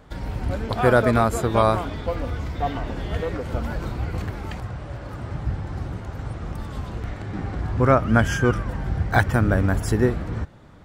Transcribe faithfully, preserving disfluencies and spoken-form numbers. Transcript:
Opera binası var. Bura məşhur Ətənbəy məscidi.